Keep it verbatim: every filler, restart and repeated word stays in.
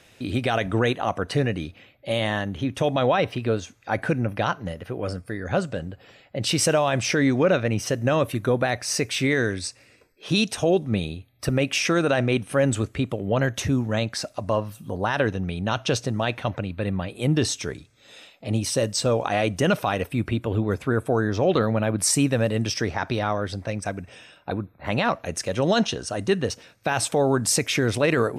He got a great opportunity. And he told my wife, he goes, I couldn't have gotten it if it wasn't for your husband. And she said, oh, I'm sure you would have. And he said, no, if you go back six years, he told me to make sure that I made friends with people one or two ranks above the ladder than me, not just in my company, but in my industry. And he said, so I identified a few people who were three or four years older. And when I would see them at industry happy hours and things, I would I would hang out. I'd schedule lunches. I did this. Fast forward six years later,